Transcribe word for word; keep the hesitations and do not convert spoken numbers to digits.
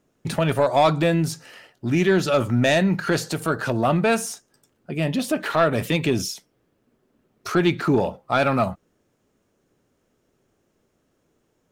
twenty-four Ogdens, Leaders of Men, Christopher Columbus. Again, just a card I think is pretty cool. I don't know.